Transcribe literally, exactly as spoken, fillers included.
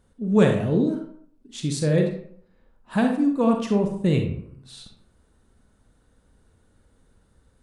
"Well," she said, "have you got your things?"